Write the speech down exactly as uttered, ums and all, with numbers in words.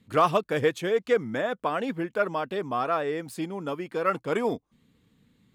ગ્રાહક કહે છે કે, મેં પાણી ફિલ્ટર માટે મારા એ એમ સીનું નવીકરણ કર્યું,